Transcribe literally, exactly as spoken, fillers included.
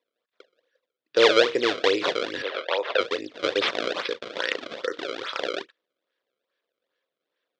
The organization has also been put on the plan for Moonhide.